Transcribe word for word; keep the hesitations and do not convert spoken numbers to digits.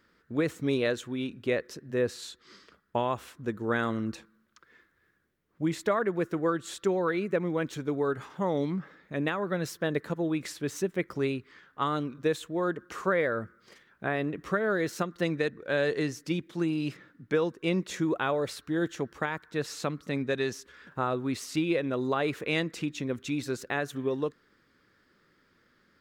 with me as we get this off the ground. We started with the word story, then we went to the word home, and now we're going to spend a couple weeks specifically on this word prayer. And prayer is something that uh, is deeply built into our spiritual practice, something that is uh, we see in the life and teaching of Jesus, as we will look